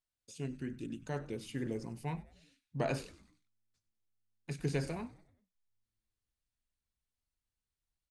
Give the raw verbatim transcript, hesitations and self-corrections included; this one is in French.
un peu délicate sur les enfants. Bah, est-ce, est-ce que c'est ça?